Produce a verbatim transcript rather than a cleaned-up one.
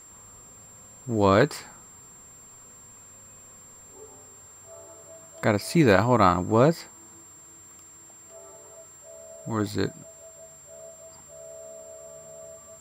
What? Gotta see that. Hold on. What? Where is it?